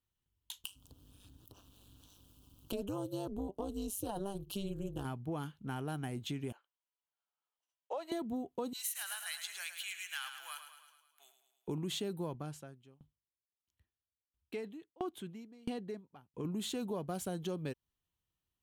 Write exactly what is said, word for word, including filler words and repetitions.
Kedu onye bụ onye isi ala nke iri na abụọ n'ala Naịjirịa? Onye bụ onye isi ala Naịjirịa nke iri na abụọ bụ Olusegun Obasanjo. Kedu otu n'ime ihe dị mkpa Olusegun Obasanjo mere